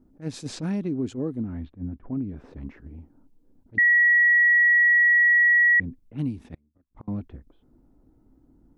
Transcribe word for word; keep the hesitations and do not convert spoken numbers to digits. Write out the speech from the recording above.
As society was organized in the twentieth century, in anything but politics.